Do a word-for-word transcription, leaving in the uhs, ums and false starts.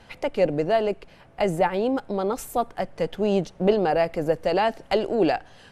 يحتكر بذلك الزعيم منصة التتويج بالمراكز الثلاث الأولى.